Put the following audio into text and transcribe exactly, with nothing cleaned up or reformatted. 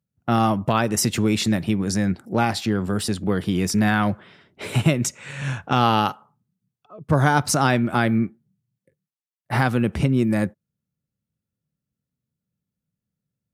uh, by the situation that he was in last year versus where he is now. And uh, perhaps I'm I'm have an opinion that